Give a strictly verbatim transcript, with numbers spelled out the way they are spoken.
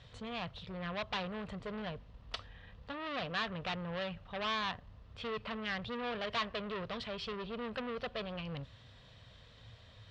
ฉันไม่อยากคิดเลยนะว่าไปนู่นฉันจะเหนื่อยต้องเหนื่อยมากเหมือนกันนุ้ยเพราะว่าชีวิตทำงานที่นู่นแล้วการเป็นอยู่ต้องใช้ชีวิตที่นู่นก็ไม่รู้จะเป็นยังไงเหมือน